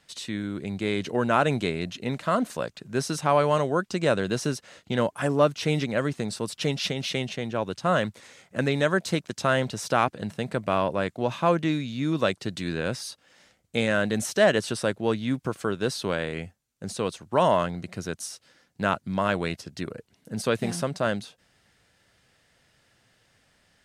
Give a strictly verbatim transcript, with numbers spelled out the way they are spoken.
to engage or not engage in conflict. This is how I want to work together. This is, you know, I love changing everything, so let's change, change, change, change all the time. And they never take the time to stop and think about, like, well, how do you like to do this? And instead, it's just like, well, you prefer this way, and so it's wrong because it's not my way to do it. And so I think yeah. sometimes